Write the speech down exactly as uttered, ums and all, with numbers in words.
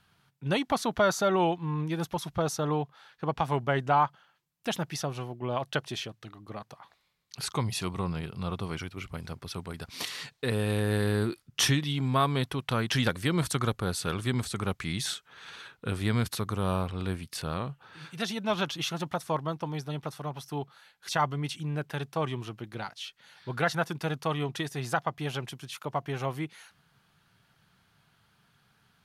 No i poseł P S L-u, jeden z posłów P S L-u, chyba Paweł Bejda, też napisał, że w ogóle odczepcie się od tego grota. Z Komisji Obrony Narodowej, jeżeli dobrze pamiętam, poseł Bejda. Eee, czyli mamy tutaj, czyli tak, wiemy w co gra P S L, wiemy w co gra PiS, wiemy w co gra Lewica. I też jedna rzecz, jeśli chodzi o Platformę, to moim zdaniem Platforma po prostu chciałaby mieć inne terytorium, żeby grać. Bo grać na tym terytorium, czy jesteś za papieżem, czy przeciwko papieżowi,